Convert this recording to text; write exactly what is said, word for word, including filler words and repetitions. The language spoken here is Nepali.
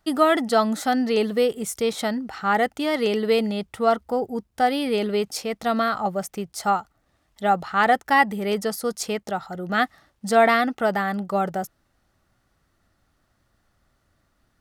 अलीगढ जङ्क्सन रेलवे स्टेसन भारतीय रेलवे नेटवर्कको उत्तरी रेलवे क्षेत्रमा अवस्थित छ र भारतका धेरैजसो क्षेत्रहरूमा जडान प्रदान गर्दछ।